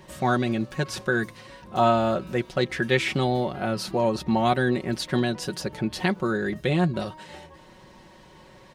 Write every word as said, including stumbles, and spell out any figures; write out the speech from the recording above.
Farming in Pittsburgh. Uh, they play traditional as well as modern instruments. It's a contemporary band, though.